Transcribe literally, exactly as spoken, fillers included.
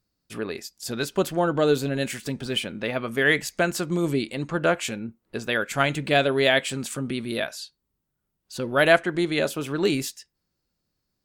released. So this puts Warner Brothers in an interesting position. They have a very expensive movie in production as they are trying to gather reactions from B V S. So right after B V S was released,